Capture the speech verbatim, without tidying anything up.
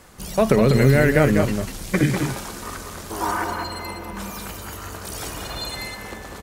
I thought there wasn't. Maybe we already got enough.